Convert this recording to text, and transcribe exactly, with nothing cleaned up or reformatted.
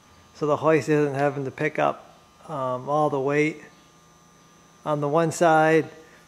so the hoist isn't having to pick up um, all the weight on the one side.